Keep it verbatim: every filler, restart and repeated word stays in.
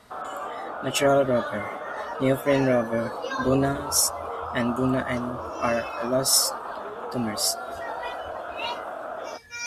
Natural rubber, neoprene rubber, Buna and Buna N are elastomers.